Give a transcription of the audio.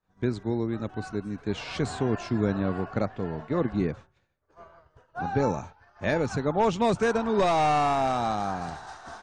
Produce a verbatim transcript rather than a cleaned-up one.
Bez голови на последните шест соочувања во Кратово. Георгиев на Бела. Еве сега можност еден нула.